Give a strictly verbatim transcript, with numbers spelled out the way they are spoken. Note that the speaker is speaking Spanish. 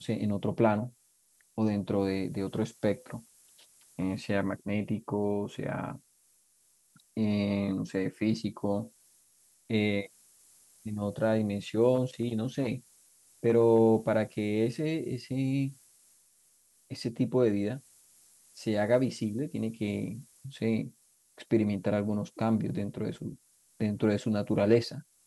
sé, en otro plano o dentro de, de otro espectro, eh, sea magnético, sea, eh, no sé, físico, eh, en otra dimensión, sí, no sé. Pero para que ese, ese, ese tipo de vida se haga visible, tiene que, no sé, experimentar algunos cambios dentro de su, dentro de su naturaleza.